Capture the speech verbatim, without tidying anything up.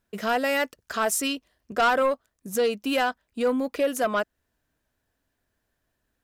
मेघालयांत खासी, गारो, जैतिया ह्यो मुखेल जमाती आसात.